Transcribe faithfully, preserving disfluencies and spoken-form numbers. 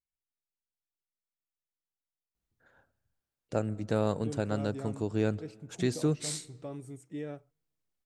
dann wieder Und ja, untereinander die haben konkurrieren. echt ein Verstehst cooles du? Anstand und dann sind es eher